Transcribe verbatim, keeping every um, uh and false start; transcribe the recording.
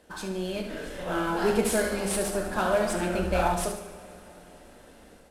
you need. Uh, we could certainly assist with colors, and I think they also